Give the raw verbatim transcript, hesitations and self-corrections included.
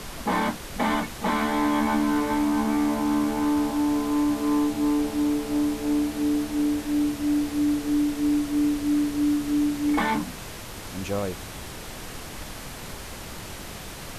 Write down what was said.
Enjoy.